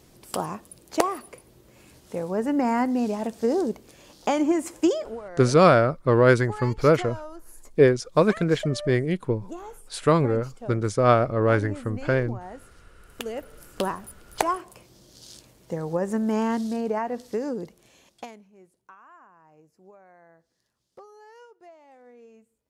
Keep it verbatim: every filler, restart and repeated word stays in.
Flapjack. There was a man made out of food, and his feet were... Desire arising from pleasure is, other conditions being equal, stronger than desire arising from pain. Flip, flap, Jack. There was a man made out of food, and his eyes were blueberries.